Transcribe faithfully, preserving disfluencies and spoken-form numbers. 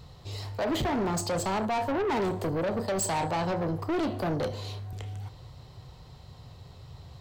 Ravishan master சார்பாகவும் அனைத்து உறவுகள் சார்பாகவும் கூறிக்கொண்டு